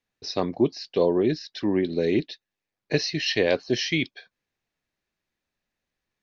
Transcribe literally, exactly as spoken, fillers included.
Some good stories to relate as you sheared the sheep.